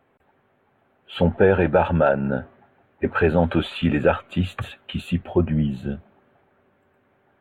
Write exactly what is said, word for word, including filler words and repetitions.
Son père est barman et présente aussi les artistes qui s'y produisent.